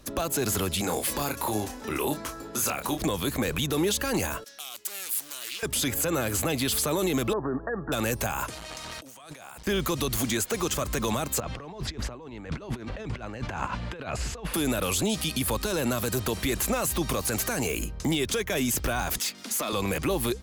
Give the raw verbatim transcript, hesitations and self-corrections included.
spacer z rodziną w parku lub zakup nowych mebli do mieszkania. A te w najlepszych cenach znajdziesz w salonie meblowym M-Planeta. Uwaga! Tylko do dwudziestego czwartego marca promocje w salonie meblowym M-Planeta. Teraz sofy, narożniki i fotele nawet do piętnaście procent taniej. Nie czekaj i sprawdź. Salon meblowy